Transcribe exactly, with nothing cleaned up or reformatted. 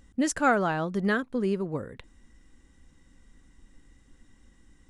Miss Carlyle did not believe a word.